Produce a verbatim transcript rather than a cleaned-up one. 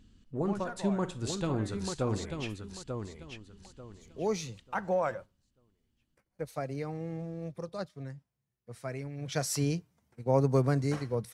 One thought too much of the stones of the Stone Age. Hoje, agora, eu faria um protótipo, né? Eu faria um chassi igual do Boi Bandido, igual do